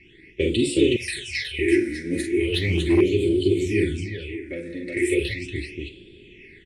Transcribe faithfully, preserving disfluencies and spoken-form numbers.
Dies muss die Regierung realisieren, weil sie den Text nicht richtig